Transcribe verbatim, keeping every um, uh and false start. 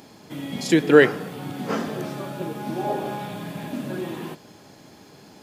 Let's do three.